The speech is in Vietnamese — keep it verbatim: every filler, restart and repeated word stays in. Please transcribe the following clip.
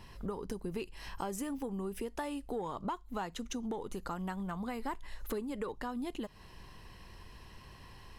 độ thưa quý vị. Ở riêng vùng núi phía Tây của Bắc và Trung Trung Bộ thì có nắng nóng gay gắt với nhiệt độ cao nhất là